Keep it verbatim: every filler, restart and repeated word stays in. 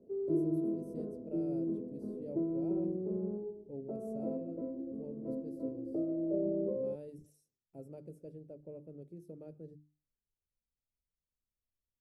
suficientes para tipo, esfriar um quarto ou uma sala com algumas pessoas. Mas as máquinas que a gente está colocando aqui são máquinas de